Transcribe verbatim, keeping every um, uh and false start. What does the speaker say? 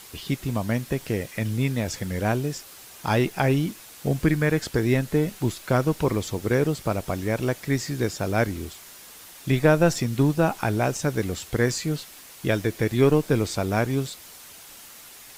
legítimamente que, en líneas generales, hay ahí un primer expediente buscado por los obreros para paliar la crisis de salarios, ligada sin duda al alza de los precios y al deterioro de los salarios